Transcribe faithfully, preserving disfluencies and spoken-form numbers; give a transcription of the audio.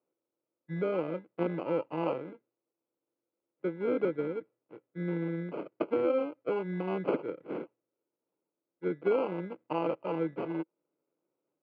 Mod, M O R, the root of it means pearl or monster. The Dome, R R G.